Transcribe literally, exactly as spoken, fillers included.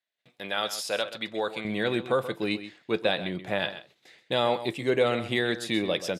and now it's set up to be working nearly perfectly with that new pad. Now, if you go down here to like